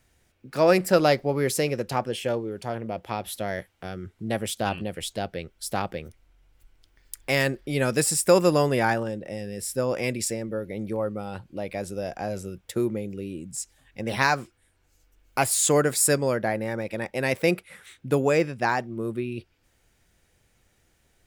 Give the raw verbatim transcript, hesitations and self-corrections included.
going to like what we were saying at the top of the show, we were talking about Popstar, um, never stop, mm. never stopping, stopping. And, you know, this is still The Lonely Island, and it's still Andy Samberg and Jorma, like, as the as the two main leads. And they have a sort of similar dynamic. And I, and I think the way that that movie